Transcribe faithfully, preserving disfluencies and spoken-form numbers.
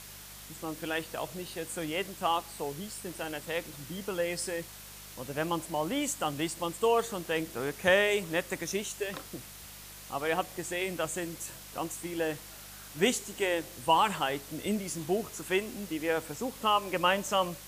dass man vielleicht auch nicht jetzt so jeden Tag so liest in seiner täglichen Bibellese. Oder wenn man es mal liest, dann liest man es durch und denkt, okay, nette Geschichte. Aber ihr habt gesehen, da sind ganz viele wichtige Wahrheiten in diesem Buch zu finden, die wir versucht haben, gemeinsam